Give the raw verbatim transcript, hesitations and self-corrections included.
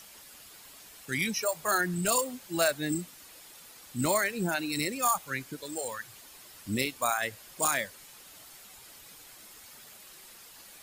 For you shall burn no leaven, nor any honey in any offering to the Lord made by fire.